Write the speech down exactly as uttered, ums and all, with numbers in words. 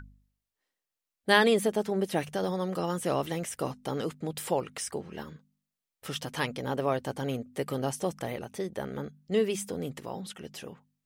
När han insett att hon betraktade honom gav han sig av längs gatan upp mot folkskolan. Första tanken hade varit att han inte kunde ha stått där hela tiden, men nu visste hon inte vad hon skulle tro.